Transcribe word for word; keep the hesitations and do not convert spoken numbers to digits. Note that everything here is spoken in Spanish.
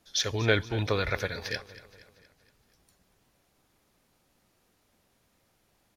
según el punto de referencia.